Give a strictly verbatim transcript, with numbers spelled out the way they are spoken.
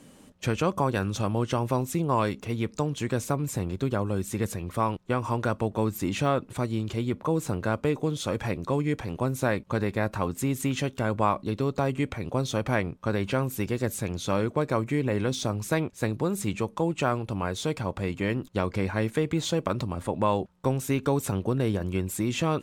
除咗個人財務狀況之外，企業東主嘅心情亦都有類似嘅情況。央行嘅報告指出，發現企業高層嘅悲觀水平高於平均值，佢哋嘅投資支出計劃亦都低於平均水平。佢哋將自己嘅情緒歸咎於利率上升、成本持續高漲同埋需求疲軟，尤其係非必需品同埋服務。公司高層管理人員指出，